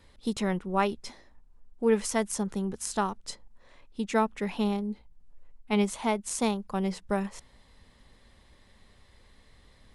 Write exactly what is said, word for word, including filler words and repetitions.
He turned white, would have said something but stopped. He dropped her hand, and his head sank on his breast.